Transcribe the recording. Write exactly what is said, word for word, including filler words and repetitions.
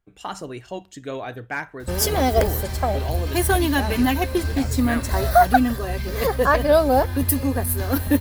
possibly hope to go either backwards or forward. 혜선이가 맨날 햇빛 비치면 잘 가리는 거야. 아 그런 거야? 그 두고 갔어.